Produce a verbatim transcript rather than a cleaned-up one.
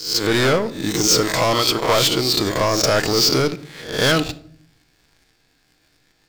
this video. You can send comments or questions to the contact listed, and